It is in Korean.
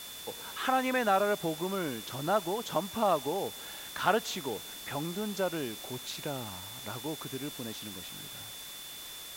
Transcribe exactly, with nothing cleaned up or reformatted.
하나님의 나라를 복음을 전하고 전파하고 가르치고 병든 자를 고치라 라고 그들을 보내시는 것입니다.